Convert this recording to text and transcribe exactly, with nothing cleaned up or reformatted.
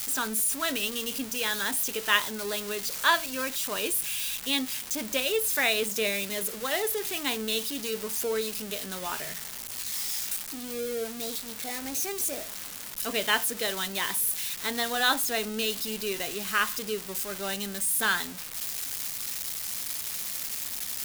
on swimming, and you can D M us to get that in the language of your choice. And today's phrase, Darian, is, what is the thing I make you do before you can get in the water? You make me put on my swimsuit. Okay, that's a good one, yes. And then what else do I make you do that you have to do before going in the sun?